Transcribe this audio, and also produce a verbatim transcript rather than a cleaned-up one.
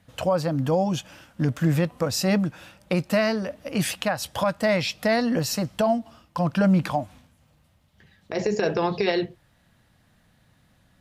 troisième dose le plus vite possible. Est-elle efficace? Protège-t-elle, le sait-on, contre l'Omicron? Bien, c'est ça. Donc, elle